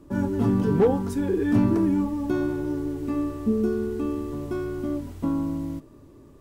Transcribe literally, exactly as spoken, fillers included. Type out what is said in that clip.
Not in